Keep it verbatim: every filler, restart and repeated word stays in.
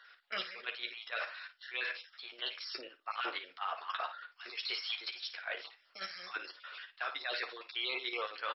Oder die wieder für die nächsten wahrnehmbar machen. Und das ist die Sinnlichkeit. Mhm. Und da habe ich also von Gehege oder